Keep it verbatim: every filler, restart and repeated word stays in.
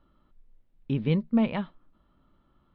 Eventmager